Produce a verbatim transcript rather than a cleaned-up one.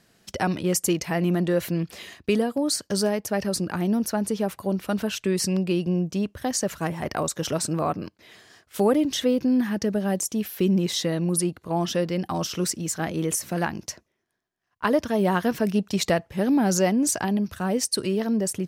am E S C teilnehmen dürfen. Belarus sei zweitausendeinundzwanzig aufgrund von Verstößen gegen die Pressefreiheit ausgeschlossen worden. Vor den Schweden hatte bereits die finnische Musikbranche den Ausschluss Israels verlangt. Alle drei Jahre vergibt die Stadt Pirmasens einen Preis zu Ehren des